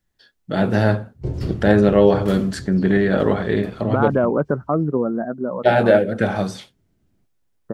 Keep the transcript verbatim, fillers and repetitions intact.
بعدها كنت عايز اروح بقى من اسكندريه، اروح ايه، اروح بقى بعد اوقات الحظر ولا قبل اوقات بعد الحظر؟ اوقات الحظر.